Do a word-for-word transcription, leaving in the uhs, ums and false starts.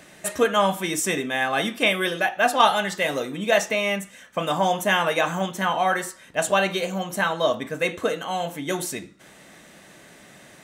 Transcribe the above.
putting on for your city, man. Like, you can't really, that's why I understand, look, when you got stands from the hometown, like, y'all hometown artists, that's why they get hometown love, because they putting on for your city.